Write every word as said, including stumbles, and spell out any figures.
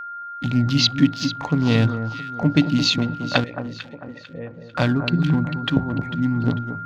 Il dispute ses premières compétitions avec à l'occasion du Tour du Limousin.